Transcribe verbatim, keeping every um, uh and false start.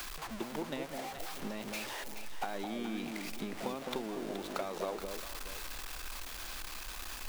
do boneco, né? Aí, enquanto os casal